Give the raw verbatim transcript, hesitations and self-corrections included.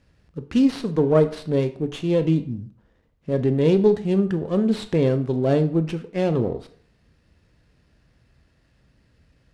A piece of the white snake which he had eaten had enabled him to understand the language of animals.